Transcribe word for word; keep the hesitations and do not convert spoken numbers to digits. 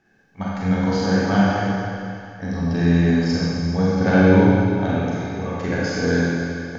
más que una cosa de imagen, en donde se muestra algo a lo que uno quiere acceder.